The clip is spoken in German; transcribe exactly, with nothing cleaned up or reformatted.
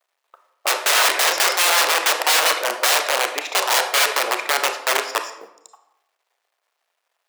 Mit einem Bereich einer Dichtung aufwendig und entfernt als Polizisten.